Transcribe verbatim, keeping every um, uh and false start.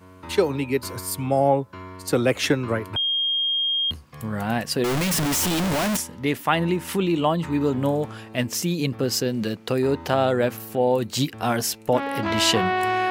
She only gets a small selection right now. Right, so it remains to be seen. Once they finally fully launch, we will know and see in person the Toyota RAV four G R Sport Edition.